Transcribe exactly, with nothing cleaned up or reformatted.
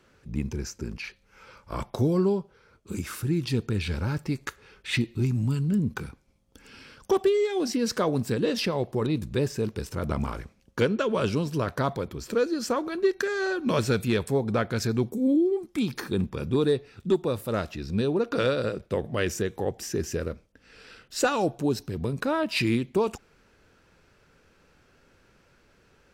dintre stânci. Acolo îi frige pe Jeratic și îi mănâncă. Copiii au zis că au înțeles și au pornit vesel pe strada mare. Când au ajuns la capătul străzii, s-au gândit că nu o să fie foc dacă se duc un pic în pădure după fracii zmeură, că tocmai se copseseră. S-au pus pe bâncaci și tot